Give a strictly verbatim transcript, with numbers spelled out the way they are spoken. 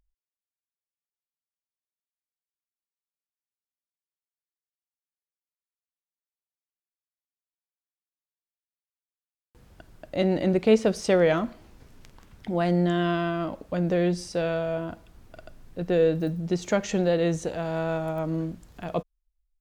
In, in the case of Syria, when, uh, when there's uh, the, the destruction that is um,